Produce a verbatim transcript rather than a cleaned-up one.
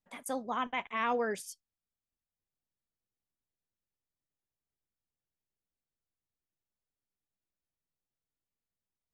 That's a lot of hours.